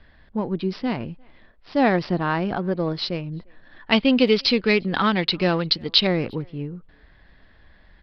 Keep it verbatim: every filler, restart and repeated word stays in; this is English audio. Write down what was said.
"What would you say?" "Sir," said I, a little ashamed, "I think it is too great an honor to go into the chariot with you."